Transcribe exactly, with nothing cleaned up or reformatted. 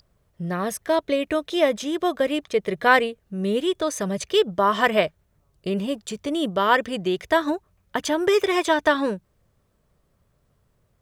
Nazca प्लेटों की अजीबो गरीब चित्रकारी मेरी तो समझ के बाहर है। इन्हें जितनी बार भी देखता हूँ, अचंभित रह जाता हूँ।